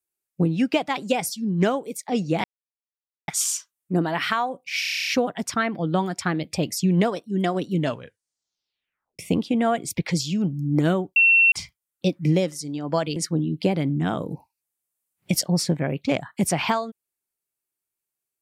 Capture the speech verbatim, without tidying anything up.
When you get that yes, you know it's a yes. No matter how short a time or long a time it takes, you know it, you know it, you know it. You think you know it, it's because you know it. It lives in your body. It's when you get a no, it's also very clear. It's a hell